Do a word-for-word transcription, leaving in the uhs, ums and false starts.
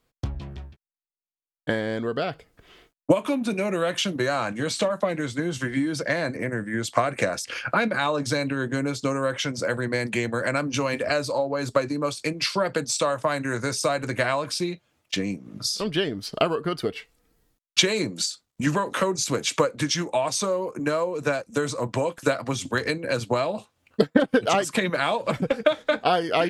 And we're back. Welcome to No Direction Beyond, your Starfinders news, reviews, and interviews podcast. I'm Alexander Agunas, No Direction's Everyman Gamer, and I'm joined, as always, by the most intrepid Starfinder this side of the galaxy, James. I'm James. I wrote Code Switch. James, you wrote Code Switch, but did you also know that there's a book that was written as well? It just I, came out. I, I